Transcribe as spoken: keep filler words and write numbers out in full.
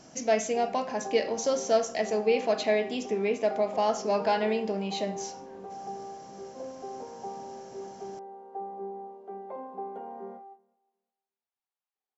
by Singapore Casket also serves as a way for charities to raise their profiles while garnering donations.